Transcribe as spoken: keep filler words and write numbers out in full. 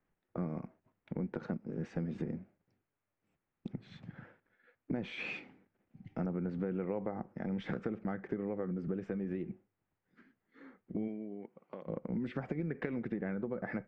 اه. وانت خم... سامي زين. ماشي. ماشي. انا بالنسبه لي الرابع يعني مش هختلف معاك كتير، الرابع بالنسبه لي سامي زين. ومش محتاجين نتكلم كتير يعني، دوبك احنا